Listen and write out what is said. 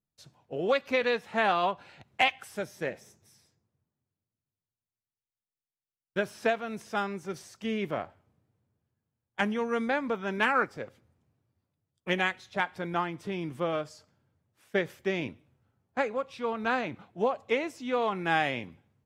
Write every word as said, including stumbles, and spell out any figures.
wicked as hell exorcists. The seven sons of Sceva. And you'll remember the narrative in Acts chapter nineteen, verse fifteen. Hey, what's your name? What is your name?